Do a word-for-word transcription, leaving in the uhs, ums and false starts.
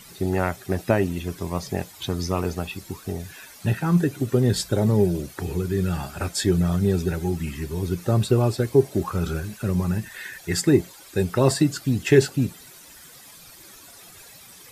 tím nějak netají, že to vlastně převzali z naší kuchyně. Nechám teď úplně stranou pohledy na racionální a zdravou výživu. Zeptám se vás jako kuchaře, Romane, jestli ten klasický český